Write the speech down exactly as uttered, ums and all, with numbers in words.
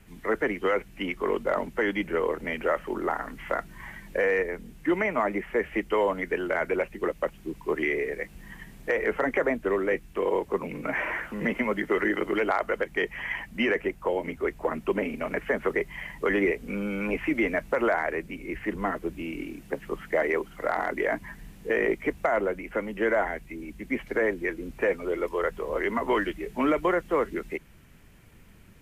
reperito l'articolo da un paio di giorni già sull'ANSA, eh, più o meno agli stessi toni della, dell'articolo apparso sul Corriere. Eh, francamente l'ho letto con un minimo di sorriso sulle labbra, perché dire che è comico è quantomeno, nel senso che, voglio dire, mh, si viene a parlare di filmato di, penso, Sky Australia, eh, che parla di famigerati pipistrelli all'interno del laboratorio, ma voglio dire, un laboratorio che